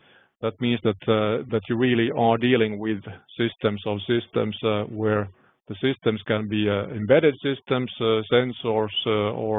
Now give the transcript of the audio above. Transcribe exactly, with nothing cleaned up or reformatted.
That means that uh, that you really are dealing with systems of systems uh, where the systems can be uh, embedded systems, uh, sensors, uh, or